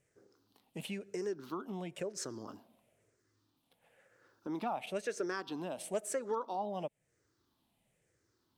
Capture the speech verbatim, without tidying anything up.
If you inadvertently killed someone. I mean, gosh, let's just imagine this. Let's say we're all on a